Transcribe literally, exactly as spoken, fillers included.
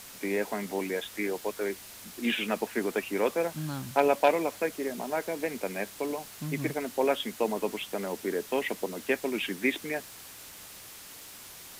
ότι έχω εμβολιαστεί, οπότε ίσως να αποφύγω τα χειρότερα. Ναι. Αλλά παρόλα αυτά, κυρία Μανάκα, δεν ήταν εύκολο. Mm-hmm. Υπήρχαν πολλά συμπτώματα, όπως ήταν ο πυρετός, ο πονοκέφαλος, η δύσπνοια.